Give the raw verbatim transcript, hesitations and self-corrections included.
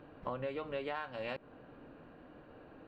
เอาเนื้อย่างเนื้อย่างอะไรเงี้ย